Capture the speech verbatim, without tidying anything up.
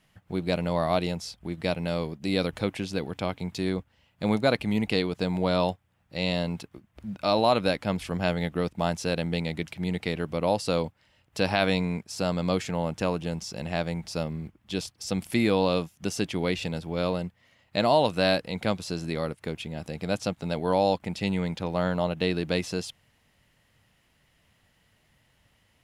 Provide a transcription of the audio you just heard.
We've got to know our audience. We've got to know the other coaches that we're talking to, and we've got to communicate with them well. And a lot of that comes from having a growth mindset and being a good communicator, but also to having some emotional intelligence and having some just some feel of the situation as well. And and all of that encompasses the art of coaching, I think. And that's something that we're all continuing to learn on a daily basis.